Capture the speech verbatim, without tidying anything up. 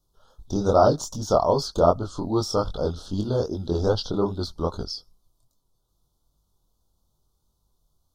Den Reiz dieser Ausgabe verursacht ein Fehler in der Herstellung des Blockes.